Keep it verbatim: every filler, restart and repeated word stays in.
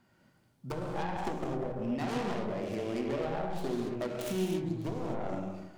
They're actually, now they hear, they're actually accused them